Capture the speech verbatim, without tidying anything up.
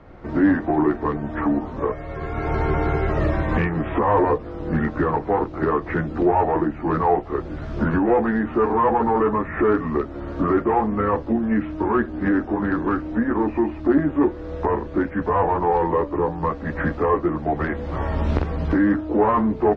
Debole fanciulla. In sala il pianoforte accentuava le sue note, gli uomini serravano le mascelle, le donne a pugni stretti e con il respiro sospeso partecipavano alla drammaticità del momento. E quanto